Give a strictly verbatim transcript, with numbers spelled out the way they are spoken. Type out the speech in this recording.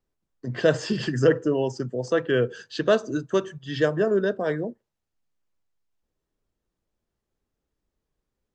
Classique, exactement. C'est pour ça que, je sais pas, toi, tu digères bien le lait, par exemple?